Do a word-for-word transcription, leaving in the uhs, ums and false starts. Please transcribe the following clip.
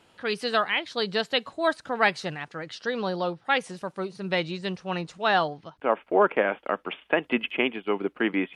increases are actually just a course correction after extremely low prices for fruits and veggies in twenty twelve. Our forecasts are percentage changes over the previous